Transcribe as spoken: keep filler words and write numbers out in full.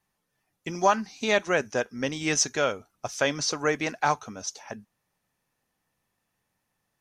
In one he had read that many years ago a famous Arabian alchemist had